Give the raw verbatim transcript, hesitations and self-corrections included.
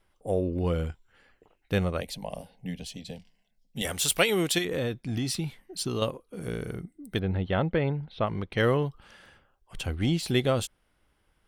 Og øh, den er der ikke så meget nyt at sige til. Jamen, så springer vi jo til, at Lizzie sidder øh, ved den her jernbane sammen med Carol, og Tyrese ligger og